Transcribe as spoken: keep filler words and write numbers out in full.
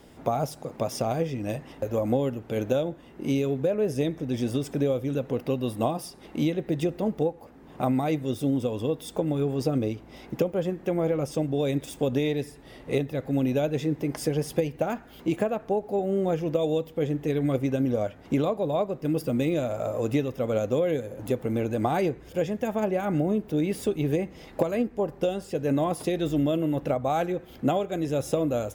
Páscoa, passagem, né, do amor, do perdão, e o belo exemplo de Jesus que deu a vida por todos nós, e ele pediu tão pouco: amai-vos uns aos outros como eu vos amei. Então, para a gente ter uma relação boa entre os poderes, entre a comunidade, a gente tem que se respeitar e cada pouco um ajudar o outro para a gente ter uma vida melhor. E logo, logo temos também a, o Dia do Trabalhador, dia primeiro de maio, para a gente avaliar muito isso e ver qual é a importância de nós, seres humanos, no trabalho, na organização das